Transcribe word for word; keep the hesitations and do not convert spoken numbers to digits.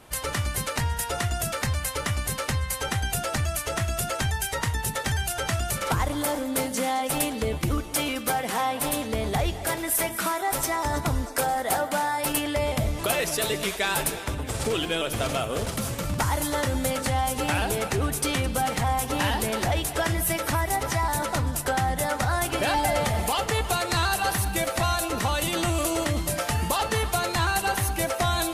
Parlour में जाइले beauty बढ़ाइले लइकन से खर्चा हम करवाइले। कैसे चले की काज फुल व्यवस्था बा हो। पार्लर में जाइले ब्यूटी बढ़ाइले लइकन से खर्चा हम करवाइले। बॉबी बनारस के पान भइलू, बॉबी बनारस के पान